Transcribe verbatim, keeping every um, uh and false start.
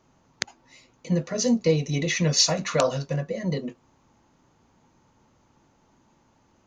In the present day the addition of citral has been abandoned.